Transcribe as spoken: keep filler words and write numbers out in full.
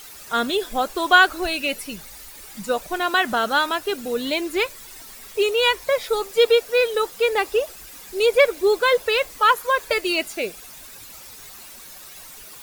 আমি হতবাক হয়ে গেছি যখন আমার বাবা আমাকে বললেন যে তিনি একটা সবজি বিক্রির লোককে নাকি নিজের গুগল পের পাসওয়ার্ডটা দিয়েছে।